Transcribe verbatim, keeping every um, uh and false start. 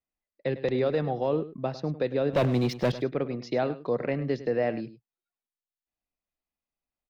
El període mogol va ser un període d'administració provincial corrent des de Delhi.